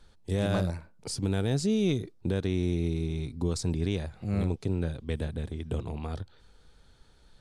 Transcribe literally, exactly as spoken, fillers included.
Ya gimana? Sebenarnya sih dari gue sendiri ya, hmm. ini mungkin beda dari Don Omar.